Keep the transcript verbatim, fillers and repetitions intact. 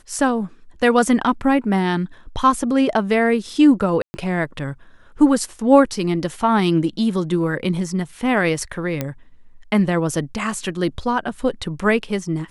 So, there was an upright man, possibly a very Hugo in character, who was thwarting and defying the evildoer in his nefarious career, and there was a dastardly plot afoot to break his neck.